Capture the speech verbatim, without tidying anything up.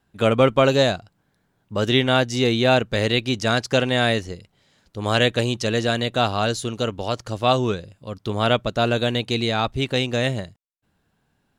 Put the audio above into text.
گڑبڑ پڑ گیا۔ بدری ناتھ جی عیار پہرے کی جانچ کرنے آئے تھے، تمہارے کہیں چلے جانے کا حال سن کر بہت خفا ہوئے اور تمہارا پتہ لگانے کے لیے آپ ہی کہیں گئے ہیں۔